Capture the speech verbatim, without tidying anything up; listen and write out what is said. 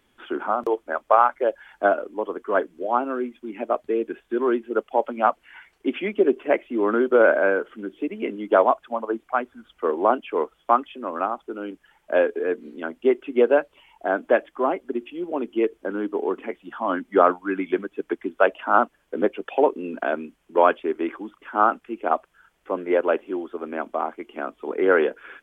through Hahndorf, Mount Barker, uh, a lot of the great wineries we have up there, distilleries that are popping up. If you get a taxi or an Uber uh, from the city and you go up to one of these places for a lunch or a function or an afternoon uh, uh, you know, get-together, um, that's great. But if you want to get an Uber or a taxi home, you are really limited because they can't, the Metropolitan um, rideshare vehicles can't pick up from the Adelaide Hills or the Mount Barker Council area.